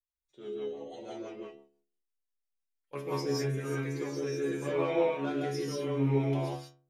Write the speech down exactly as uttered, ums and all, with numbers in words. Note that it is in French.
en Allemagne? Franchement, c'est c'est vraiment la question du moment.